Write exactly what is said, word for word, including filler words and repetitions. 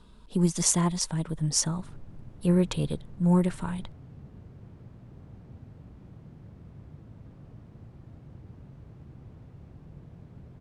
He was dissatisfied with himself, irritated, mortified.